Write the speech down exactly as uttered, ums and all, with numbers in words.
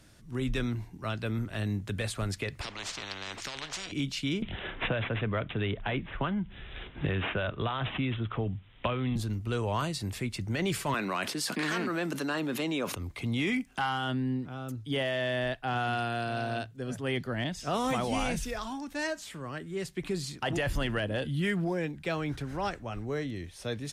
read them, write them, and the best ones get published in an anthology each year. So as I said, we're up to the eighth one. There's uh, last year's was called Bones and Blue Eyes and featured many fine writers. I mm-hmm. can't remember the name of any of them. Can you? Um, um, yeah, uh, there was Leah Grant, oh, my yes, wife. Yeah. Oh, that's right. Yes, because... I definitely read it. You weren't going to write one, were you? So this